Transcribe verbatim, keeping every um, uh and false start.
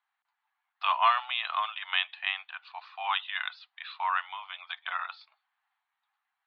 The army only maintained it for four years before removing the garrison.